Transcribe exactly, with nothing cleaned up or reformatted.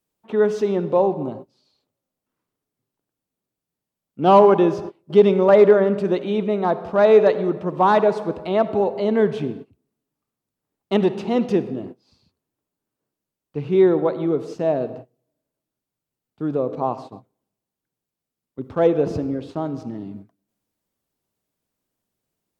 accuracy and boldness. No, it is getting later into the evening. I pray that you would provide us with ample energy and attentiveness to hear what you have said through the apostle. We pray this in your Son's name.